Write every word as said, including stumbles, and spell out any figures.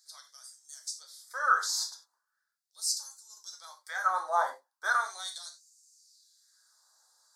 talk about him next. But first, let's talk a little bit about BetOnline. BetOnline.